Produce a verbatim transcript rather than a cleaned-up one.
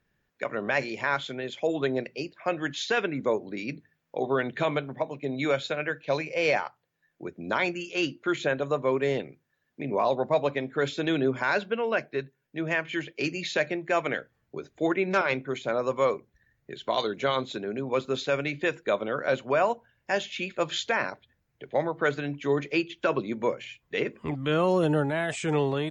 Governor Maggie Hassan is holding an eight hundred seventy vote lead over incumbent Republican U S Senator Kelly Ayotte, with ninety-eight percent of the vote in. Meanwhile, Republican Chris Sununu has been elected New Hampshire's eighty-second governor, with forty-nine percent of the vote. His father, John Sununu, was the seventy-fifth governor, as well as chief of staff to former President George H W Bush. Dave? Bill, internationally,